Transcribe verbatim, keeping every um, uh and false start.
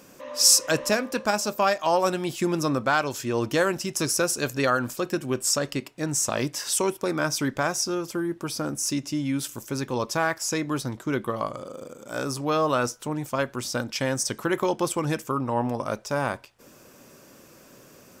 S attempt to pacify all enemy humans on the battlefield. Guaranteed success if they are inflicted with Psychic Insight. Swordplay Mastery passive, thirty percent C T used for physical attacks, sabers, and coup de grace, as well as twenty-five percent chance to critical plus one hit for normal attack.